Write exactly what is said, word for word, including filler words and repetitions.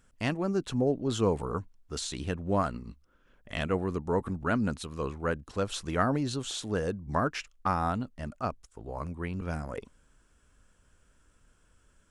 And when the tumult was over, the sea had won. And over the broken remnants of those red cliffs, the armies of Slid marched on and up the long green valley.